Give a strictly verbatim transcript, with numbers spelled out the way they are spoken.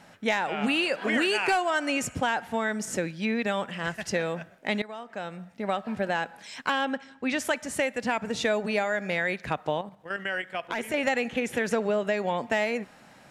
Yeah, uh, we we, we go on these platforms so you don't have to. And you're welcome. You're welcome for that. Um, we just like to say at the top of the show, we are a married couple. We're a married couple. I say that in case there's a will they, won't they.